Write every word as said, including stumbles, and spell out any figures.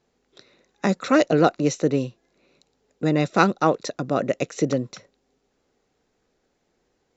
I cried a lot yesterday when I found out about the accident